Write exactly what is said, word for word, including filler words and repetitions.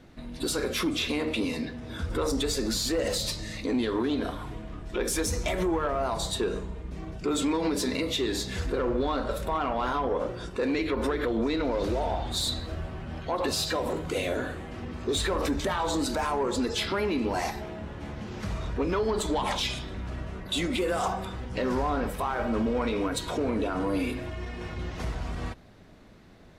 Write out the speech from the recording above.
Just like a true champion doesn't just exist in the arena, but exists everywhere else too. Those moments and inches that are won at the final hour that make or break a win or a loss aren't discovered there. They're discovered through thousands of hours in the training lab. When no one's watching, do you get up and run at five in the morning when it's pouring down rain?